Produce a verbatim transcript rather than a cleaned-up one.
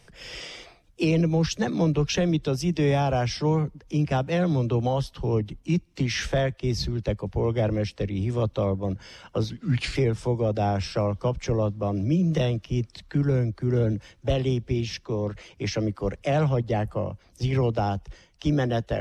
Én most nem mondok semmit az időjárásról, inkább elmondom azt, hogy itt is felkészültek a polgármesteri hivatalban az ügyfélfogadással kapcsolatban. Mindenkit külön-külön belépéskor, és amikor elhagyják az irodát, kimenetel